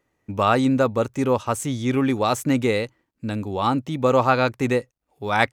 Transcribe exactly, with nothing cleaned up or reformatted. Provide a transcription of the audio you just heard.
ಬಾಯಿಂದ ಬರ್ತಿರೋ ಹಸಿ ಈರುಳ್ಳಿ ವಾಸ್ನೆಗೆ ನಂಗ್ ವಾಂತಿ ಬರೋ ಹಾಗಾಗ್ತಿದೆ.. ವ್ಯಾಕ್!